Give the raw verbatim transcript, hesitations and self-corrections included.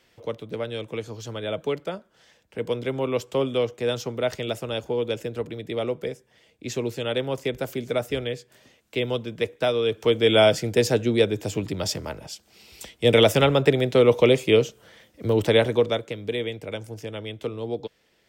cuartos de baño del Colegio José María Lapuerta, repondremos los toldos que dan sombraje en la zona de juegos del Centro Primitiva López y solucionaremos ciertas filtraciones que hemos detectado después de las intensas lluvias de estas últimas semanas. Y en relación al mantenimiento de los colegios, me gustaría recordar que en breve entrará en funcionamiento el nuevo